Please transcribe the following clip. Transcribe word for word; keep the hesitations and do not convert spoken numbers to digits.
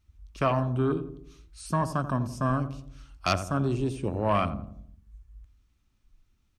quarante-deux, cent cinquante-cinq à Saint-Léger-sur-Roanne